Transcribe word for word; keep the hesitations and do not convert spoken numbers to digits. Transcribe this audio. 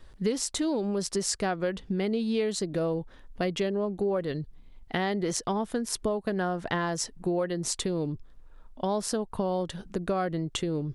This tomb was discovered many years ago by General Gordon and is often spoken of as Gordon's tomb, also called the Garden Tomb.